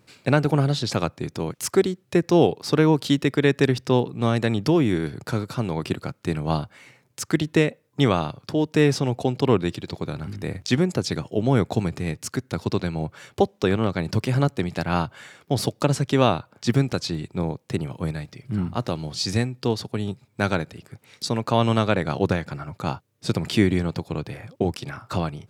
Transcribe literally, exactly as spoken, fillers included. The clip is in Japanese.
なんでこの話したかっていうと、作り手とそれを聞いてくれてる人の間にどういう化学反応が起きるかっていうのは、作り手には到底そのコントロールできるところではなくて、自分たちが思いを込めて作ったことでもポッと世の中に解き放ってみたら、もうそこから先は自分たちの手には負えないというか、うん、あとはもう自然とそこに流れていく。その川の流れが穏やかなのか、それとも急流のところで大きな川に